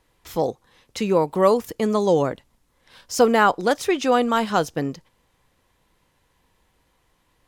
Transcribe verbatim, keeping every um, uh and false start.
to your growth in the Lord. So now let's rejoin my husband